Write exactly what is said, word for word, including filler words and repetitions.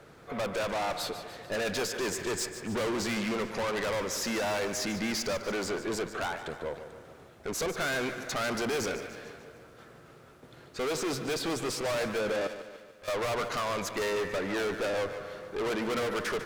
about DevOps, and it just is, it's rosy, unicorn, we got all the C I and C D stuff, but is it, is it practical? And sometimes it isn't. So this is this was the slide that uh, uh, Robert Collins gave about a year ago. When he went over trip